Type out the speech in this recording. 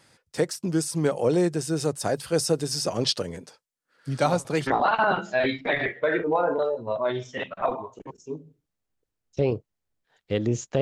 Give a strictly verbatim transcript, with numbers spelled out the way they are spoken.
Texten wissen wir alle, das ist ein Zeitfresser, das ist anstrengend. Da hast recht. Sim. Eles têm